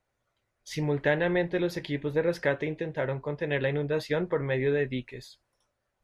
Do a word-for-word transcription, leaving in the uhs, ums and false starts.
Simultáneamente los equipos de rescate intentaron contener la inundación por medio de diques.